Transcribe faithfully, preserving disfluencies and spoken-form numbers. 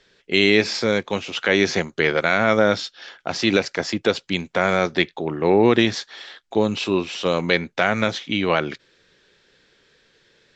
Es eh, con sus calles empedradas, así las casitas pintadas de colores, con sus ah, ventanas y balcones